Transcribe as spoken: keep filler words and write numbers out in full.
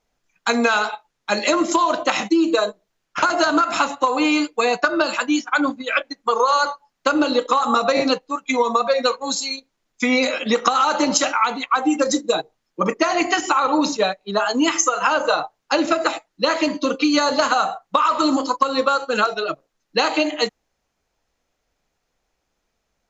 أن الإم فور تحديدا هذا مبحث طويل ويتم الحديث عنه في عدة مرات. تم اللقاء ما بين التركي وما بين الروسي في لقاءات عديدة جدا، وبالتالي تسعى روسيا إلى أن يحصل هذا الفتح، لكن تركيا لها بعض المتطلبات من هذا الأمر. لكن